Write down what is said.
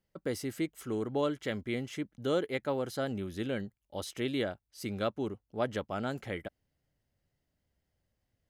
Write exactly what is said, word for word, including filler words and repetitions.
Pacific floorball championship दर एका वर्सा न्यूझीलंड, ऑस्ट्रेलिया, सिंगापूर वा जपानांत खेळटात.